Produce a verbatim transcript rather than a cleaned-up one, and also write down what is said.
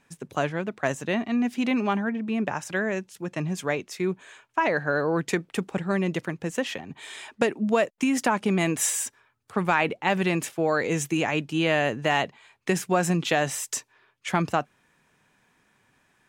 It's the pleasure of the president. And if he didn't want her to be ambassador, it's within his right to fire her or to, to put her in a different position. But what these documents provide evidence for is the idea that this wasn't just Trump thought